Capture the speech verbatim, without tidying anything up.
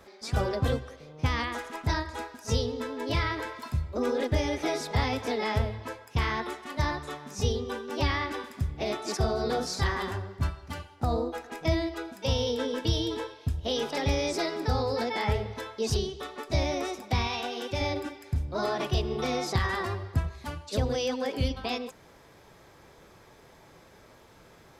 Schonebroek gaat dat zien, ja. Boerenburgers buitenlui gaat dat zien, ja. Het is kolossaal. Ook een baby heeft al eens een dolle bui. Je ziet het beiden morgen in de zaal. Jongen, jongen, u bent